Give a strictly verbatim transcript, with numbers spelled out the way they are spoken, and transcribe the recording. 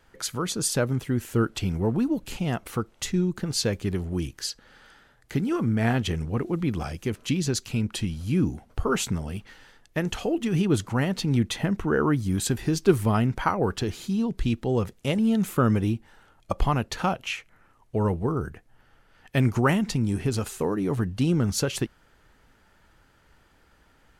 verses seven through thirteen, where we will camp for two consecutive weeks. Can you imagine what it would be like if Jesus came to you personally and told you he was granting you temporary use of his divine power to heal people of any infirmity upon a touch or a word, and granting you his authority over demons such that